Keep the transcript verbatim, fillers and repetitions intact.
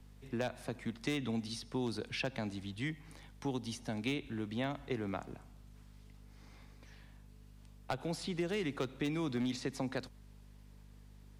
la faculté dont dispose chaque individu pour distinguer le bien et le mal. À considérer les codes pénaux de mille sept cent quatre-vingt